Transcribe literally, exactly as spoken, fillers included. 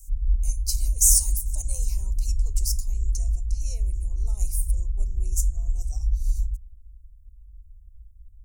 do you know, it's so funny how people just kind of appear in your life for one reason or another.